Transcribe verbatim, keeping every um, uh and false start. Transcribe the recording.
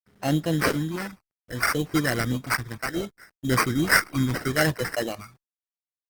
Anton Sindler, el seu fidel amic i secretari, decideix investigar aquesta llama.